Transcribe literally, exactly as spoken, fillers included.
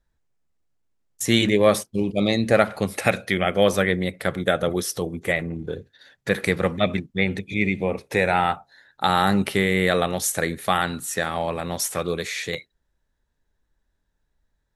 Sì, devo assolutamente raccontarti una cosa che mi è capitata questo weekend, perché probabilmente ci riporterà anche alla nostra infanzia o alla nostra adolescenza.